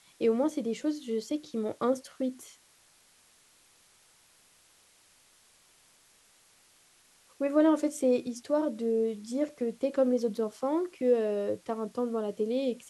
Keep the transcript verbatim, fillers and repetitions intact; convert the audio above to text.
et au moins c'est des choses, je sais, qui m'ont instruite. Oui, voilà, en fait, c'est histoire de dire que tu es comme les autres enfants, que, heu, tu as un temps devant la télé et que